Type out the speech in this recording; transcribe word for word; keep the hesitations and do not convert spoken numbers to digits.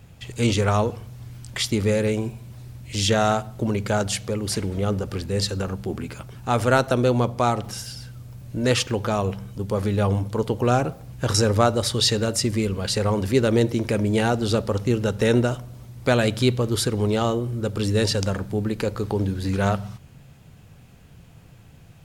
em geral, que estiverem já comunicados pelo cerimonial da Presidência da República. Haverá também uma parte neste local do pavilhão protocolar reservada à sociedade civil, mas serão devidamente encaminhados a partir da tenda pela equipa do cerimonial da Presidência da República que conduzirá